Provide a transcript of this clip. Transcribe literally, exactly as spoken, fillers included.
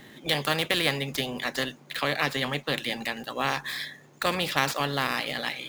อย่างตอนนี้ไปเรียนจริงๆอาจจะเขาอาจจะยังไม่เปิดเรียนกันแต่ว่าก็มีคลาสออนไลน์อะไร